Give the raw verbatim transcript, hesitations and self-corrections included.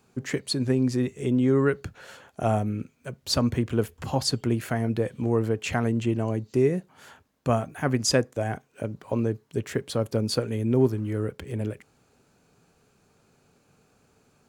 trips and things in, in Europe. Um, some people have possibly found it more of a challenging idea. But having said that, uh, on the, the trips I've done, certainly in Northern Europe, in electric